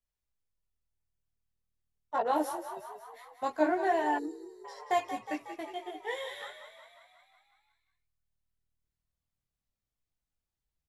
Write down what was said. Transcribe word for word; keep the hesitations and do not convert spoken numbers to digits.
خلاص. مكرونة اشتكت.